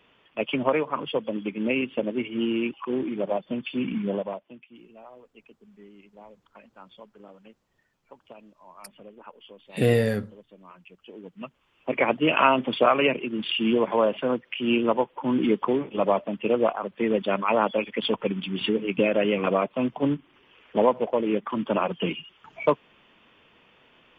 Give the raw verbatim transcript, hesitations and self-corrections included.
laakiin horey waxaan usoo bandhignay sanadihii kow iyo labaatankii iyo labaatankii ilaa wixii ka dambeeyey ilaa intaan soo bilaabanay xogtan oo aan sanadaha usoo saaray toban sano aan joogto u wadno. marka haddii aan tusaale yar idin siiyo waxa waaye sanadkii laba kun iyo kow iyo labaatan tirada ardayda jaamacadaha dalka kasoo qalin jibisay waxay gaarayeen labaatan kun laba boqol iyo konton arday.